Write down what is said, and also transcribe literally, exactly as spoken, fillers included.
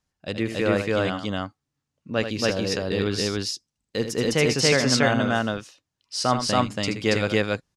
I do feel, I do like, feel you like know, you know, like, like you said, like you said it, it was, it was, it, it, it takes, it a, takes certain a certain amount of something, something to give, to give a